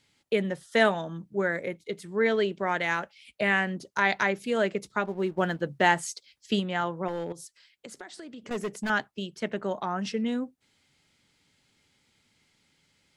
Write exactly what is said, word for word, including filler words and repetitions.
in the film where it, it's really brought out. And I, I feel like it's probably one of the best female roles, especially because it's not the typical ingenue.